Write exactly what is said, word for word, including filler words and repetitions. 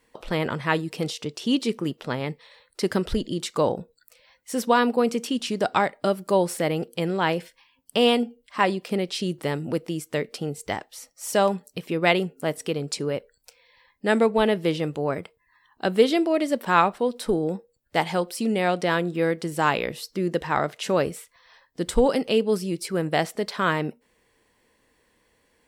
plan on how you can strategically plan to complete each goal. This is why I'm going to teach you the art of goal setting in life and how you can achieve them with these thirteen steps. So if you're ready, let's get into it. Number one, a vision board. A vision board is a powerful tool that helps you narrow down your desires through the power of choice. The tool enables you to invest the time